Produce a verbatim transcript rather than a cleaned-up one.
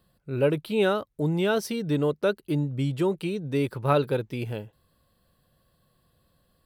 लड़कियाँ उन्यासी दिनों तक इन बीजों की देखभाल करती हैं।